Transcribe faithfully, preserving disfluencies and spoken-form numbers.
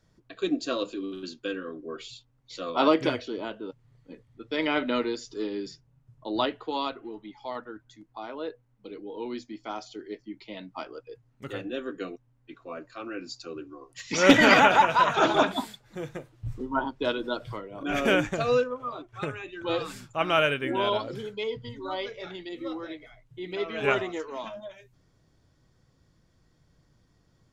I couldn't tell if it was better or worse. So I'd like to actually add to that. The thing I've noticed is a light quad will be harder to pilot, but it will always be faster if you can pilot it. Okay. Yeah, never go with a quad. Conrad is totally wrong. We might have to edit that part out. No, you're totally wrong. Conrad, you're wrong. I'm not editing well, that out. He may be right, and he may be wording, he may be wording it wrong.